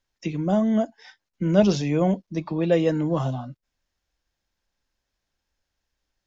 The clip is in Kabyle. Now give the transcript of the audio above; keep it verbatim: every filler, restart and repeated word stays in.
d gma n Arezyu deg lwilaya n Wehran.